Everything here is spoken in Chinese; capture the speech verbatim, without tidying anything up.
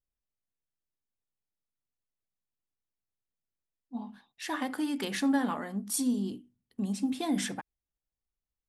哦，是还可以给圣诞老人寄明信片是吧？